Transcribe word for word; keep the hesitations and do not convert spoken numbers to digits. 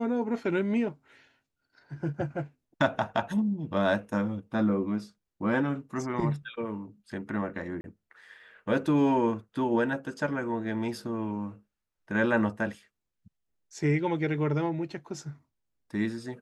No, no, profe, no es mío. Ah, está, está loco eso. Bueno, el profe Sí. Marcelo siempre me ha caído bien. Ahora estuvo, estuvo buena esta charla, como que me hizo traer la nostalgia. Sí, como que recordamos muchas cosas. Sí, sí, sí.